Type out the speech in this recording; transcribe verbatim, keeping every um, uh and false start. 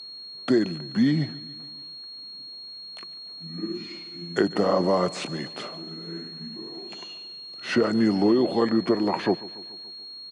תל בי את האהבה העצמית, שאני לא יוכל יותר לחשוב